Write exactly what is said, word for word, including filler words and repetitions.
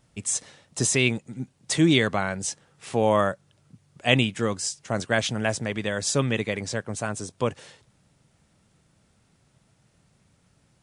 It's to seeing two-year bans for any drugs transgression, unless maybe there are some mitigating circumstances. But